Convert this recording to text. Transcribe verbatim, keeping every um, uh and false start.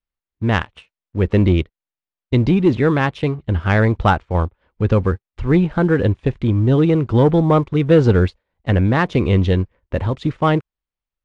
Match with Indeed. Indeed is your matching and hiring platform with over three hundred fifty million global monthly visitors and a matching engine that helps you find